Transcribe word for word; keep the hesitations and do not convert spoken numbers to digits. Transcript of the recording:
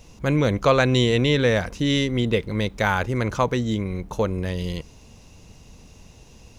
มันเหมือนกรณีไอ้นี่เลยอะที่มีเด็กอเมริกาที่มันเข้าไปยิงคนใน